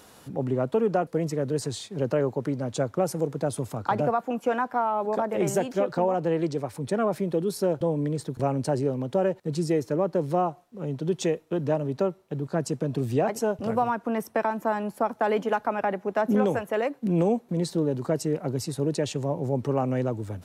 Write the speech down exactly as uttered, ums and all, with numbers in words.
obligatoriu, dar părinții care doresc să-și retragă copiii din acea clasă vor putea să o facă. Adică dar, va funcționa ca ora ca, de religie? Exact, ca, ca ora de religie va funcționa, va fi introdusă, domnul ministru va anunța zilele următoare, decizia este luată, va introduce de anul viitor educație pentru viață. Adică nu va mai pune speranța în soarta legii la Camera Deputaților, nu, să înțeleg? Nu, ministrul educației a găsit soluția și o vom prelua noi la guvern.